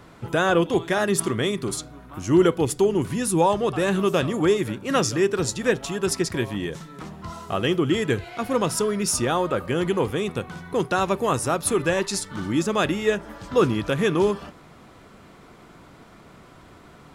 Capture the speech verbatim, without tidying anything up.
Cantar ou tocar instrumentos, Júlia apostou no visual moderno da New Wave e nas letras divertidas que escrevia. Além do líder, a formação inicial da Gangue noventa contava com as absurdetes Luísa Maria, Lonita Renault,